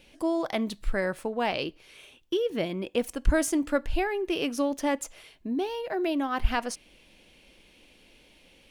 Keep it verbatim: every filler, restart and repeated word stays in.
and prayerful way, even if the person preparing the exultet may or may not have a